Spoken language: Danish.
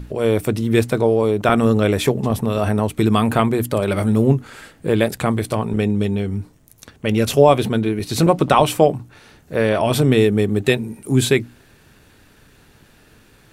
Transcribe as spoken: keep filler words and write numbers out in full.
øh, fordi Vestergaard, øh, der er noget en relation og sådan noget, og han har jo spillet mange kampe efter, eller i hvert fald nogen øh, landskampe efterhånden, men, men, øh, men jeg tror, at hvis, man, hvis det sådan var på dagsform, øh, også med, med, med den udsigt,